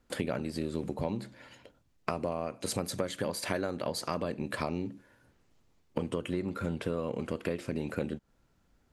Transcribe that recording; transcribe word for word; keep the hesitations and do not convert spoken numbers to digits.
Träger an, die sie so bekommt. Aber dass man zum Beispiel aus Thailand aus arbeiten kann und dort leben könnte und dort Geld verdienen könnte.